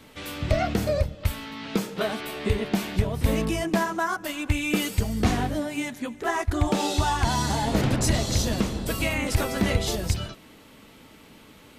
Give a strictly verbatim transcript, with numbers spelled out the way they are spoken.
But if you're thinking about my baby, it don't matter if you're black or white. Protection against combinations.